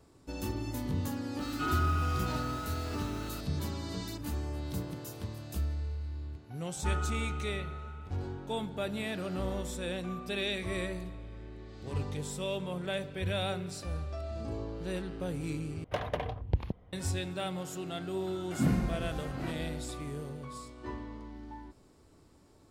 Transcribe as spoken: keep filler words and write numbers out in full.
No se achique, compañero, no se entregue, porque somos la esperanza del país. Encendamos una luz para los necios